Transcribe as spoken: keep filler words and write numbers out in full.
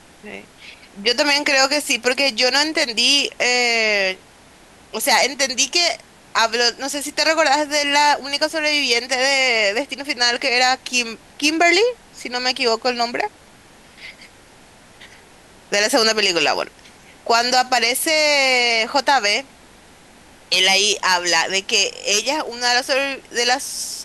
Sí. Yo también creo que sí, porque yo no entendí, eh, o sea, entendí que habló, no sé si te recordás de la única sobreviviente de Destino Final que era Kim, Kimberly, si no me equivoco el nombre, de la segunda película. Bueno, cuando aparece J B, él ahí habla de que ella es una de las, sobrevi- de las